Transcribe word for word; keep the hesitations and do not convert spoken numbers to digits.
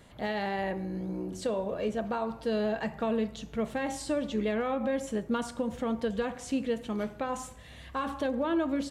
Um, so it's about uh, a college professor, Julia Roberts, that must confront a dark secret from her past after one of her